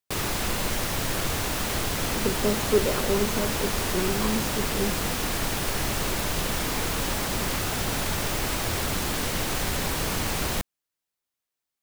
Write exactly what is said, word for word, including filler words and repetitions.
The best food that I always have is my mom's cooking.